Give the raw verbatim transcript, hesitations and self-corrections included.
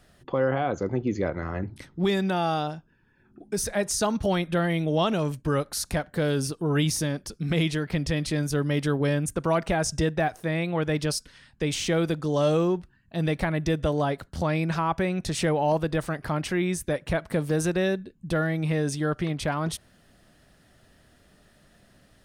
player has. I think he's got nine. When uh, at some point during one of Brooks Koepka's recent major contentions or major wins, the broadcast did that thing where they just they show the globe and they kind of did the like plane hopping to show all the different countries that Koepka visited during his European Challenge.